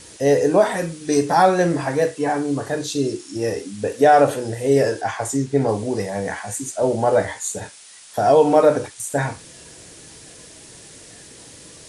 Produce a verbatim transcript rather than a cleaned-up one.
آآ الواحد بيتعلّم حاجات يعني ما كانش ي ب يعرف إن هي الأحاسيس دي موجودة، يعني أحاسيس أول مرّة يحسّها، فأول مرّة بتحسّها